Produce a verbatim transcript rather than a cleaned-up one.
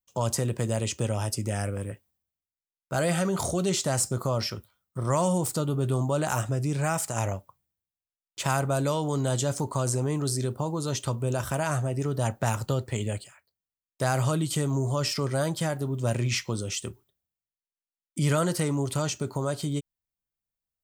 قاتل پدرش به راحتی در بره. برای همین خودش دست به کار شد. راه افتاد و به دنبال احمدی رفت عراق. کربلا و نجف و کاظمین رو زیر پا گذاشت تا بالاخره احمدی رو در بغداد پیدا کرد. در حالی که موهاش رو رنگ کرده بود و ریش گذاشته بود. ایران تیمورتاش به کمک یک